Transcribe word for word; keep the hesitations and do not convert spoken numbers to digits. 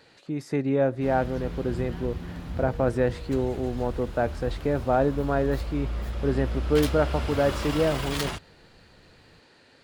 Que seria viável, né? Por exemplo, para fazer, acho que o, o mototáxi acho que é válido, mas acho que, por exemplo, para eu ir para a faculdade seria ruim, né?